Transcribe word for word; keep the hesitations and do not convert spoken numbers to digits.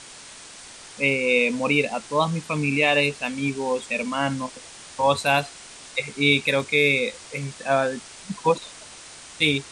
eh, morir a todos mis familiares, amigos, hermanos, cosas, eh, y creo que eh, ah, cos- sí,